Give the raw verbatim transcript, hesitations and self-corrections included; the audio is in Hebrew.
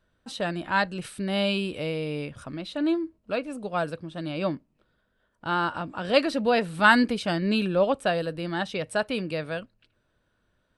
שאני עד לפני אה, חמש שנים, לא הייתי סגורה על זה כמו שאני היום. הרגע שבו הבנתי שאני לא רוצה ילדים, היה שיצאתי עם גבר,